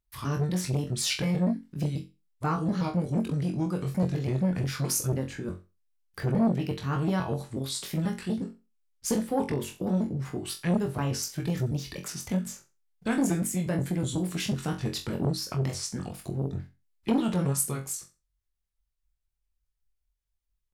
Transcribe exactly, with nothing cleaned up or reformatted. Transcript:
Fragen des Lebens stellen, wie: Warum haben rund um die Uhr geöffnete Läden ein Schloss an der Tür? Können Vegetarier auch Wurstfinger kriegen? Sind Fotos ohne U F Os ein Beweis für deren Nichtexistenz? Dann sind Sie beim philosophischen Quartett bei uns am besten aufgehoben. Immer donnerstags.